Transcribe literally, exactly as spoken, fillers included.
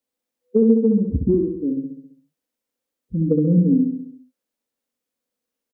Everything is beautiful from the moment